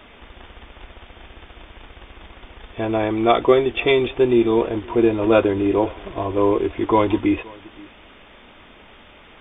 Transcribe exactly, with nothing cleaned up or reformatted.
And I am not going to change the needle and put in a leather needle, although if you're going to be